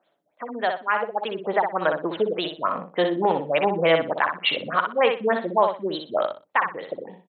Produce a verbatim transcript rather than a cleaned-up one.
他们的发家地是在他们读书的地方，就是慕尼黑，慕尼黑的感觉。然后因为那时候是一个大学生，